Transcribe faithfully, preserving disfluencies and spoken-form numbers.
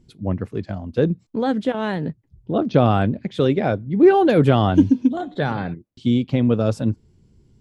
wonderfully talented. Love John. Love John. Actually, yeah, we all know John. Love John. He came with us and